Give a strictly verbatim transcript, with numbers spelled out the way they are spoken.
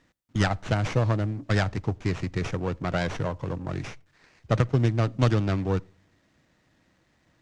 játszása, hanem a játékok készítése volt már első alkalommal is. Tehát akkor még na- nagyon nem volt